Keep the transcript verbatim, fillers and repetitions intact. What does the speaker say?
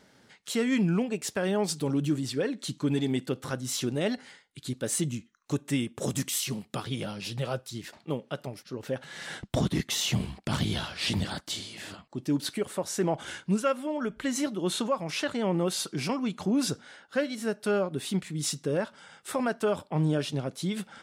qui a eu une longue expérience dans l'audiovisuel, qui connaît les méthodes traditionnelles et qui est passé du côté production paria générative. Non, attends, je vais le faire. Production paria générative. Côté obscur, forcément. Nous avons le plaisir de recevoir en chair et en os Jean-Louis Cruz, réalisateur de films publicitaires, formateur en I A générative,